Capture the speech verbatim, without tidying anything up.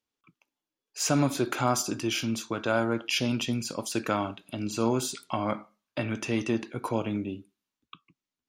Some of the cast additions were direct changings of the guard, and those are annotated accordingly.